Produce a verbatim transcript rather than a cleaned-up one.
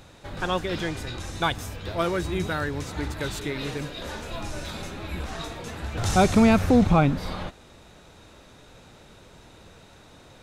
And I'll get a drinks in. Nice. I always knew Barry wanted me to go skiing with him. Uh, can we have full pints?